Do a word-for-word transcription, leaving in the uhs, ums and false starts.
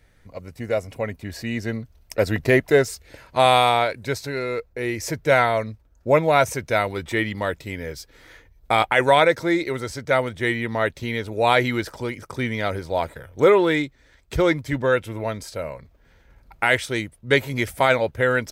of the two thousand twenty-two season as we tape this. Uh, just a, a sit down, one last sit down with J D Martinez. Uh, ironically, it was a sit down with J D Martinez while he was cle- cleaning out his locker. Literally killing two birds with one stone. Actually making his final appearance